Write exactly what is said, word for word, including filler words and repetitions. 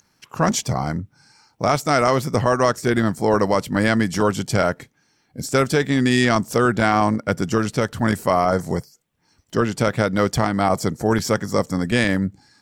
crunch time. Last night, I was at the Hard Rock Stadium in Florida watching Miami, Georgia Tech. Instead of taking a knee on third down at the Georgia Tech twenty-five, with Georgia Tech had no timeouts and forty seconds left in the game,